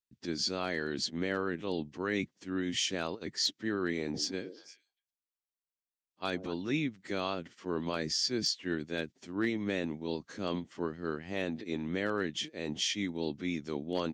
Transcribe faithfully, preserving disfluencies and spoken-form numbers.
desires marital breakthrough shall experience it. I believe God for my sister that three men will come for her hand in marriage and she will be the one.